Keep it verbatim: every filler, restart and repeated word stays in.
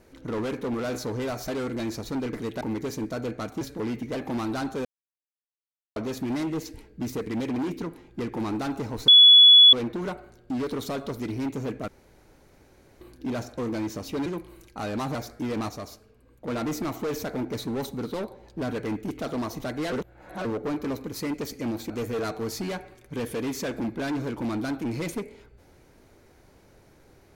Roberto Morales Ojeda, secretario de organización del Comité Central del Partido Política, el comandante de Valdés Menéndez, viceprimer ministro, y el comandante José Ventura y otros altos dirigentes del partido y las organizaciones, además de las y de masas. Con la misma fuerza con que su voz brotó, la repentista Tomasita Guiaro provocó entre los presentes emociones desde la poesía referirse al cumpleaños del comandante en jefe